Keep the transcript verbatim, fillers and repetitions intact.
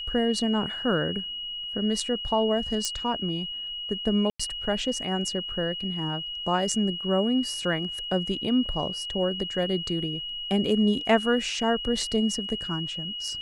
prayers are not heard, for Mister Polwarth has taught me that the most precious answer prayer can have lies in the growing strength of the impulse toward the dreaded duty, and in the ever sharper stings of the conscience.